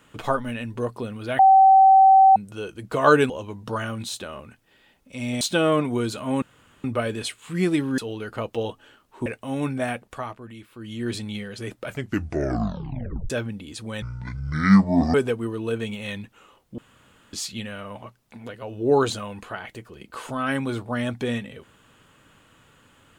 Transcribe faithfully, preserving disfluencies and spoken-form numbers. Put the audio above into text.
apartment in Brooklyn was actually the, the garden of a brownstone. And stone was owned by this really, really older couple who had owned that property for years and years. They, I think they bought it in the seventies when the neighborhood that we were living in was, you know, like a war zone practically. Crime was rampant. It